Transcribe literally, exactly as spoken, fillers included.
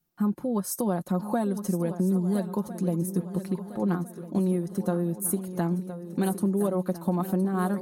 Han påstår att han själv tror att Mia gått längst upp på klipporna och njutit av utsikten, men att hon då råkat komma för nära